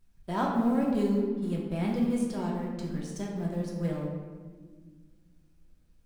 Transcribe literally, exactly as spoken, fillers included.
Without more ado, he abandoned his daughter to her stepmother's will.